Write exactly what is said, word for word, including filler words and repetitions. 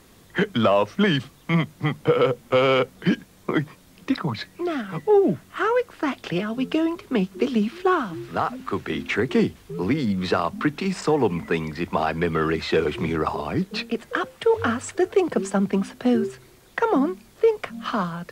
Lovely. Tickles. Now, oh, how exactly are we going to make the leaf laugh? That could be tricky. Leaves are pretty solemn things, if my memory serves me right. It's up to us to think of something, suppose. Come on, think hard.